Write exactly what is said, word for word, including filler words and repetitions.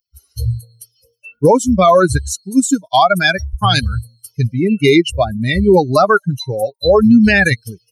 Rosenbauer's exclusive automatic primer can be engaged by manual lever control or pneumatically.